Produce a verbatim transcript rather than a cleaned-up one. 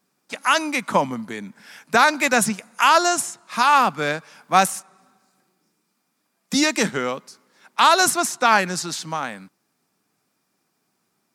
ich angekommen bin. Danke, dass ich alles habe, was dir gehört. Alles, was dein ist, ist mein.